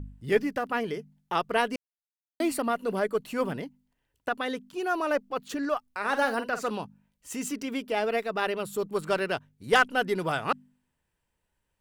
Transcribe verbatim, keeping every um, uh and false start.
यदि तपाईँले अपराधीलाई नै समात्नुभएको थियो भने तपाईँले किन मलाई पछिल्लो आधा घन्टासम्म सिसिटिभी क्यामेराका बारेमा सोधपुछ गरेर यातना दिनुभयो, हँ?